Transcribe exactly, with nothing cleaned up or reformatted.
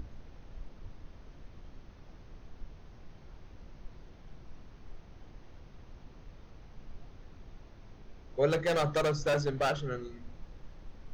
بقول لك انا هضطر استأذن بقى عشان